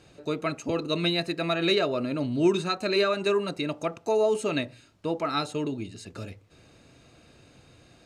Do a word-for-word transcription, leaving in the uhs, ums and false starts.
કોઈપણ છોડ ગમે ત્યાંથી તમારે લઈ આવવાનો, એનો મૂળ સાથે લઈ આવવાની જરૂર નથી, એનો કટકો વાવશો ને તો પણ આ છોડ ઉગી જશે ઘરે.